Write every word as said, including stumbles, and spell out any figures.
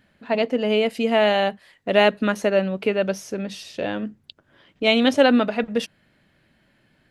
الحاجات اللي هي فيها راب مثلا وكده، بس مش يعني مثلا ما بحبش